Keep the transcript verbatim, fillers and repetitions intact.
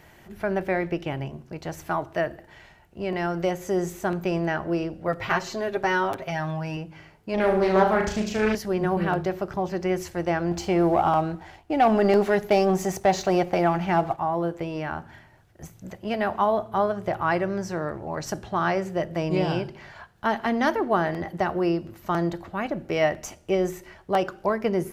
From the very beginning, we just felt that, you know, this is something that we were passionate about, and we, you know, we love our teachers. We know mm-hmm. how difficult it is for them to, um, you know, maneuver things, especially if they don't have all of the, uh, you know, all, all of the items or, or supplies that they yeah. need. Uh, another one that we fund quite a bit is like organization.